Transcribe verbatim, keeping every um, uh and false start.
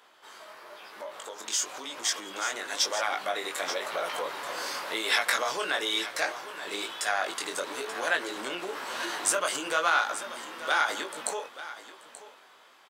twavugisha ukuri gushika uyu mwanya ntacyo barerekana bariko barakora. Eh hakabaho na leta leta itegeza guharanira inyungu z'abahinga bayo kuko